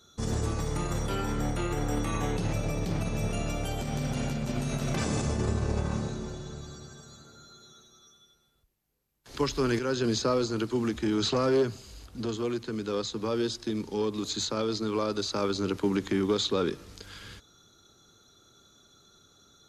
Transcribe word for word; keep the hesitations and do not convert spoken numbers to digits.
Poštovani građani Savezne Republike Jugoslavije, dozvolite mi da vas obavijestim o odluci Savezne vlade Savezne Republike Jugoslavije.